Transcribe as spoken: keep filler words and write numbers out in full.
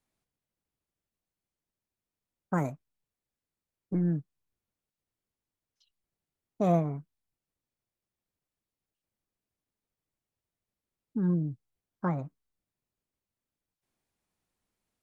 はい。うん。ええ。うん。はい。